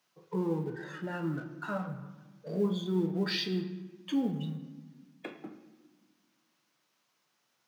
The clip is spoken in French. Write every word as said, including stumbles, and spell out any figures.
Ondes, flammes, arbres, roseaux, rochers, tout vit.